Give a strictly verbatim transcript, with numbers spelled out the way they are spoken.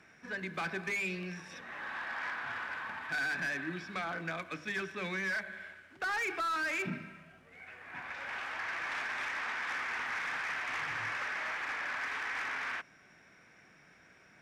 and the butter beans. You smart enough. I'll see you soon here. Bye-bye.